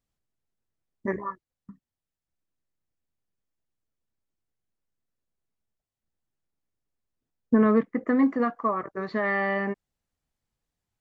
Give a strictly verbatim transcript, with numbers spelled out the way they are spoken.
Esatto. Sono perfettamente d'accordo, cioè